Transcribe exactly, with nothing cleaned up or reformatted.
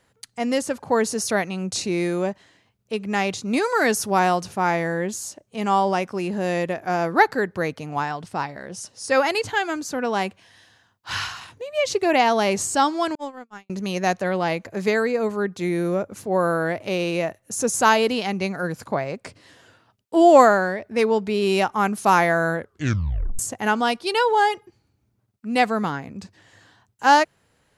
And this, of course, is threatening to ignite numerous wildfires, in all likelihood, uh, record-breaking wildfires. So anytime I'm sort of like, maybe I should go to L A, someone will remind me that they're like very overdue for a society-ending earthquake, or they will be on fire. And I'm like, you know what? Never mind. Uh,